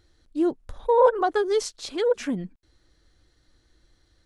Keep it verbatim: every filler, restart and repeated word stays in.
You poor motherless children!